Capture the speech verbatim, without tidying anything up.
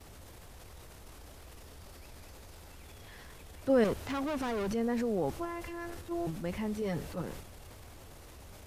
对，他会发邮件，但是我后来看，我没看见。对。